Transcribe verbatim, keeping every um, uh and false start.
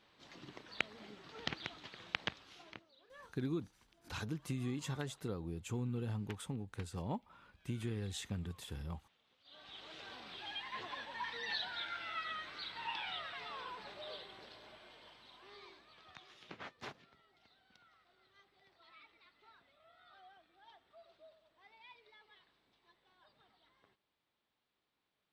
그리고 다들 디제이 잘하시더라고요. 좋은 노래 한 곡 선곡해서 디제이 할 시간도 드려요.